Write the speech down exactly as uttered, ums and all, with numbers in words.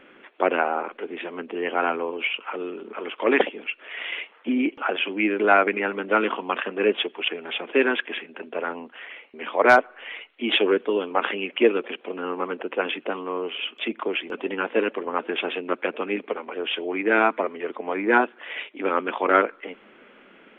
para precisamente llegar a los al, a los colegios. Y al subir la avenida Almendralejo en margen derecho, pues hay unas aceras que se intentarán mejorar, y sobre todo en margen izquierdo, que es por donde normalmente transitan los chicos y no tienen aceras, pues van a hacer esa senda peatonil para mayor seguridad, para mayor comodidad, y van a mejorar en